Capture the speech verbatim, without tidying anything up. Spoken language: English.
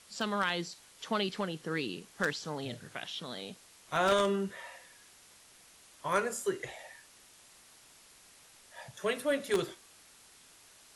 summarize twenty twenty-three personally and professionally? Um, honestly, twenty twenty-two was